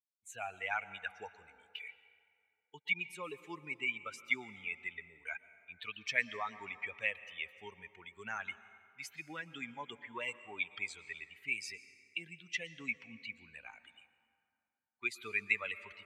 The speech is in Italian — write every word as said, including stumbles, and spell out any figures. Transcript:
utilizza le armi da fuoco nemiche. Ottimizzò le forme dei bastioni e delle mura, introducendo angoli più aperti e forme poligonali, distribuendo in modo più equo il peso delle difese e riducendo i punti vulnerabili. Questo rendeva le fortificazioni